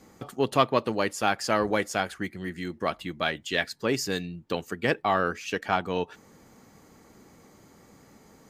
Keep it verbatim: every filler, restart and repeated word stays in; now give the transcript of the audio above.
we'll talk about the White Sox. Our White Sox Week in Review brought to you by Jack's Place. And don't forget our Chicago